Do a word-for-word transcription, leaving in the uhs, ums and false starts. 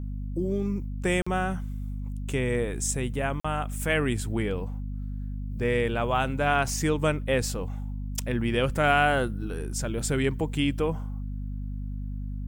un tema que se llama Ferris Wheel de la banda Sylvan Esso. El video está salió hace bien poquito.